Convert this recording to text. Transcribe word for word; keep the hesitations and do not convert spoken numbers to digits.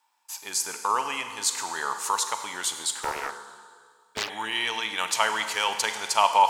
is that early in his career, first couple years of his career, really, you know, Tyreek Hill taking the top off